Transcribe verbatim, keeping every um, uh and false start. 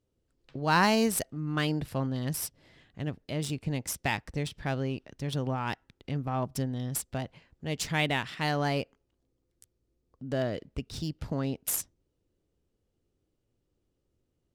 wise mindfulness. And as you can expect, there's probably, there's a lot involved in this, but I'm going to try to highlight the, the key points.